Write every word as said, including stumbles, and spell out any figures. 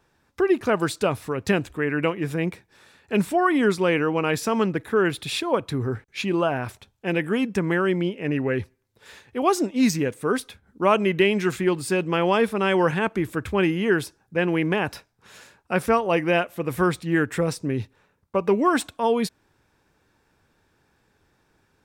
Pretty clever stuff for a tenth grader, don't you think? And four years later, when I summoned the courage to show it to her, she laughed and agreed to marry me anyway. It wasn't easy at first. Rodney Dangerfield said my wife and I were happy for twenty years, then we met. I felt like that for the first year, trust me. But the worst always